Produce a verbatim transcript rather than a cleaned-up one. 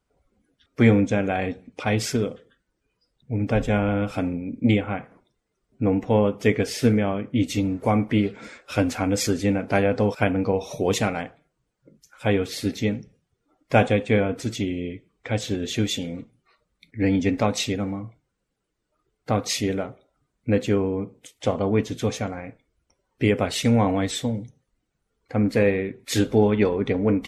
不用再来拍摄。我们大家很厉害，龙坡这个寺庙已经关闭很长的时间了，大家都还能够活下来，还有时间，大家就要自己开始修行。人已经到齐了吗？到齐了，那就找到位置坐下来，别把心往外送。他们在直播有一点问题。